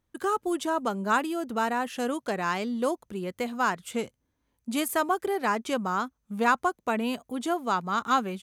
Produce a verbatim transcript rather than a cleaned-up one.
દુર્ગા પૂજા બંગાળીઓ દ્વારા શરૂ કરાયેલ લોકપ્રિય તહેવાર છે, જે સમગ્ર રાજ્યમાં વ્યાપકપણે ઉજવવામાં આવે છે.